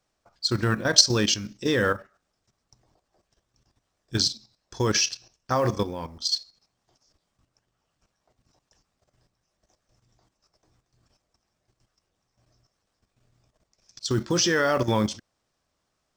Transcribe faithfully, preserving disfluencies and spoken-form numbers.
So during exhalation, air is pushed out of the lungs. So we push air out of the lungs